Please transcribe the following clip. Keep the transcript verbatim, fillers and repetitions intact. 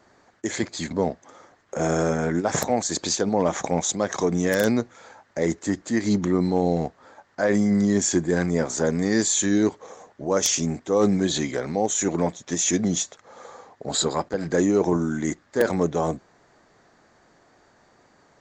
Effectivement, euh, la France, et spécialement la France macronienne, a été terriblement alignée ces dernières années sur Washington, mais également sur l'entité sioniste. On se rappelle d'ailleurs les termes d'un